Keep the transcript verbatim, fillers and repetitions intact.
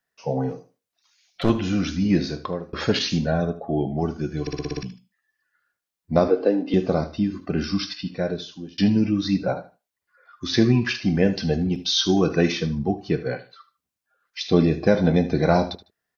com ele. Todos os dias acordo fascinada com o amor de Deus por mim. Nada tenho de atrativo para justificar a sua generosidade. O seu investimento na minha pessoa deixa-me boquiaberto. Estou-lhe eternamente grato